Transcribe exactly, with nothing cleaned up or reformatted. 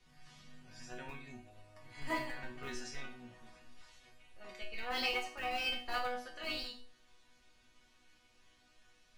Sale muy lindo. Una improvisación. Te quiero dar las gracias por haber estado con nosotros y